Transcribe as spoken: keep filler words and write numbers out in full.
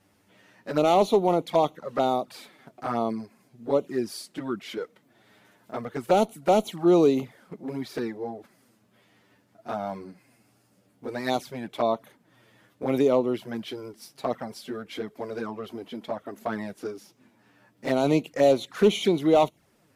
And then I also want to talk about um, what is stewardship, um, because that's that's really when we say, well, um, when they asked me to talk, one of the elders mentioned talk on stewardship. One of the elders mentioned talk on finances. And I think as Christians, we often